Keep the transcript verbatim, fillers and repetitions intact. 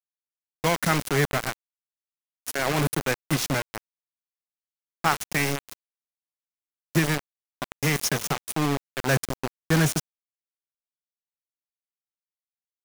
God comes to Abraham. Say, I want to do the Ishmael. Fasting, giving gifts and some food, and let him go. Genesis